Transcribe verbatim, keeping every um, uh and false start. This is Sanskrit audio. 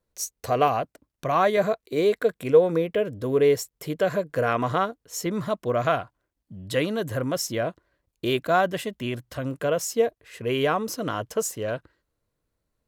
स्थलात् प्रायः एककिलोमीटर् दूरे स्थितः ग्रामः सिंहपुरः जैनधर्मस्य एकादशतीर्थङ्करस्य श्रेयांसनाथस्य